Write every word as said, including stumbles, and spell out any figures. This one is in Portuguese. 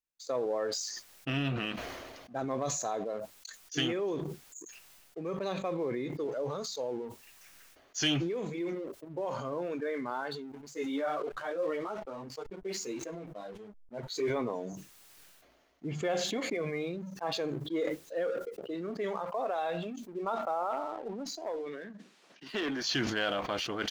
Star Wars. Uhum. Da nova saga. Sim. E eu, o meu personagem favorito é o Han Solo. Sim. E eu vi um, um borrão de uma imagem que seria o Kylo Ren matando. Só que eu pensei, isso é montagem. Não é possível, não. E fui assistir o filme, hein, achando que, é, é, que eles não tinham a coragem de matar o Han Solo, né? Eles tiveram a pachorra de